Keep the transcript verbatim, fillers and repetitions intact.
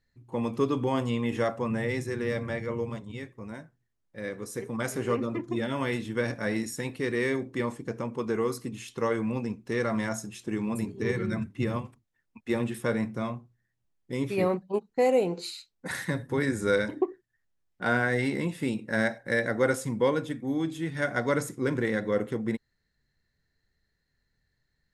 Como todo bom anime japonês, ele é megalomaníaco, né? É, você começa jogando peão, aí, de ver- aí sem querer o peão fica tão poderoso que destrói o mundo inteiro, ameaça destruir o mundo inteiro, né? Um Sim, peão, um peão diferentão. e é Enfim, um bem diferente. pois é. Aí, enfim, é, é, agora sim, bola de gude. re- Agora sim, lembrei agora o que eu